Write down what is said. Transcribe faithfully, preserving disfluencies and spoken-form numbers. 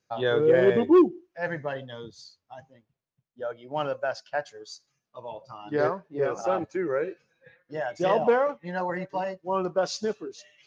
Yogi. Everybody knows, I think, Yogi, one of the best catchers of all time. Yeah, yeah, uh, son too, right? Yeah, Del Barrow. You know where he played? One of the best sniffers.